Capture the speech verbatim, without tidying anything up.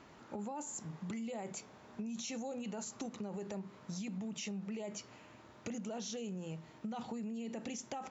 У вас, блядь, ничего не доступно в этом ебучем, блядь, предложении. Нахуй мне эта приставка